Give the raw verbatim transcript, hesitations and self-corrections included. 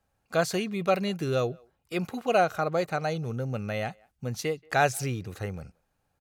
गासै बिबारनि दोआव एम्फौफोरा खारबाय थानाय नुनो मोननाया मोनसे गाज्रि नुथायमोन।